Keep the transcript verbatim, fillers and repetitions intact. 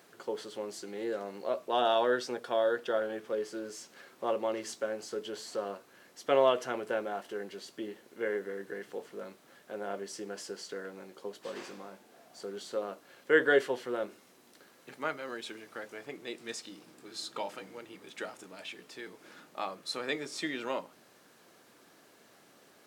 closest ones to me. Um, a lot of hours in the car, driving me places, a lot of money spent, so just uh, spent a lot of time with them after and just be very, very grateful for them. And then obviously my sister and then close buddies of mine. So just uh, very grateful for them. If my memory serves me correctly, I think Nate Miskey was golfing when he was drafted last year too. Um, so I think that's two years wrong.